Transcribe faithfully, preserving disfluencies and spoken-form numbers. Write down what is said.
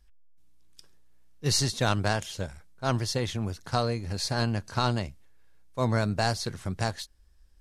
This is John Batchelor. Conversation with colleague Hassan Haqqani, former ambassador from Pakistan.